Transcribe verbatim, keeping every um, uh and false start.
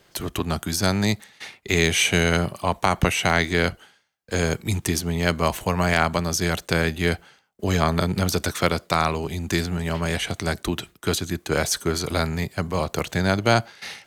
tudnak üzenni, és a pápaság intézménye ebben a formájában azért egy olyan nemzetek felett álló intézmény, amely esetleg tud közvetítő eszköz lenni ebbe a történetbe.